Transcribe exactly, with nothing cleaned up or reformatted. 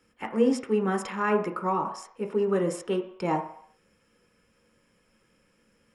At least we must hide the cross if we would escape death.